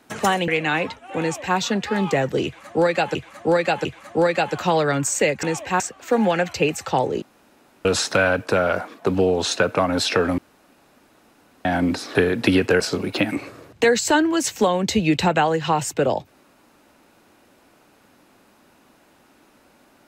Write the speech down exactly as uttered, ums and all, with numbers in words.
Planning Friday night, when his passion turned deadly, Roy got the Roy got the Roy got the call around six, and his pass from one of Tate's colleagues. Just that uh, the bull stepped on his sternum, and to, to get there as we can. Their son was flown to Utah Valley Hospital.